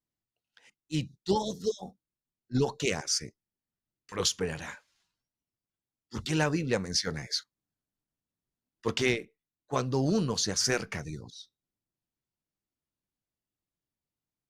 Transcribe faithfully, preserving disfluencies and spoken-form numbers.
Y todo lo que hace prosperará. ¿Por qué la Biblia menciona eso? Porque cuando uno se acerca a Dios